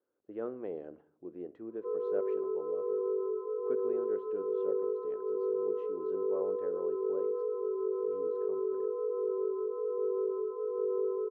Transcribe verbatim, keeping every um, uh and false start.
The young man, with the intuitive perception of a lover, quickly understood the circumstances in which he was involuntarily placed, and he was comforted.